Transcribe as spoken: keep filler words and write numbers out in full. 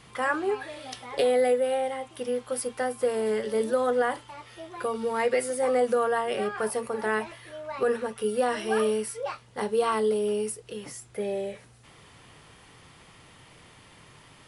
cambio. Eh, la idea era adquirir cositas de, del dólar, como hay veces en el dólar eh, puedes encontrar buenos maquillajes, labiales, este